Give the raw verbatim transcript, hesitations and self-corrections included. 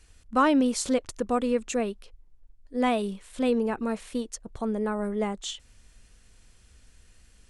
By me slipped the body of Drake, lay, flaming at my feet upon the narrow ledge.